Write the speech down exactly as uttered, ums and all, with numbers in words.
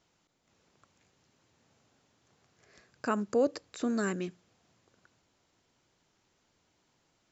компот цунами